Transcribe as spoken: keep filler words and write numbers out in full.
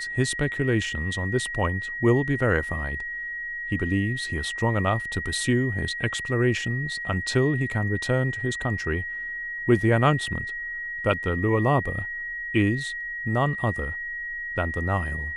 that his speculations on this point will be verified. He believes he is strong enough to pursue his explorations until he can return to his country with the announcement that the Lualaba is none other than the Nile.